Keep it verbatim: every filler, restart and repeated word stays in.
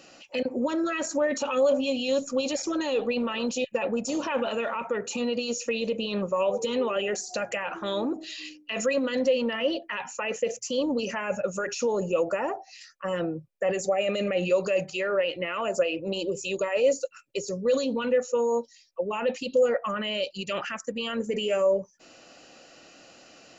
And one last word to all of you youth, we just want to remind you that we do have other opportunities for you to be involved in while you're stuck at home. Every Monday night at five fifteen, we have virtual yoga. Um, that is why I'm in my yoga gear right now as I meet with you guys. It's really wonderful. A lot of people are on it. You don't have to be on video.